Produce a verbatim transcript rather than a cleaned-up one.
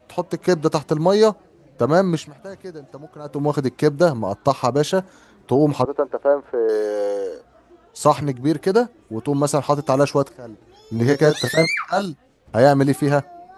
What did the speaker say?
تحط الكبده تحت الميه. تمام، مش محتاجه كده، انت ممكن هتقوم واخد الكبده مقطعها يا باشا، تقوم حاططها انت فاهم في صحن كبير كده، وتقوم مثلا حاطط عليها شويه خل، ان هي كده انت فاهم الخل هيعمل ايه فيها؟